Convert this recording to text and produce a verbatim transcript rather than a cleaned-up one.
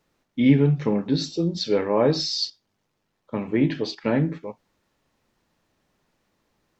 Even from a distance their rise conveyed the strength.